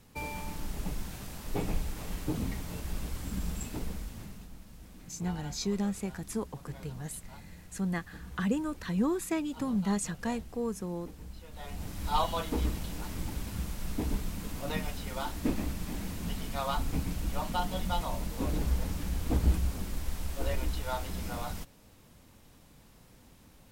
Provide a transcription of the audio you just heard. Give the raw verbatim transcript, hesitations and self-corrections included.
しながら集団生活を送っています。そんなアリの多様性に富んだ社会構造を青森に着きます。お出口は右側よんばん乗り場の到着です。お出口は右側。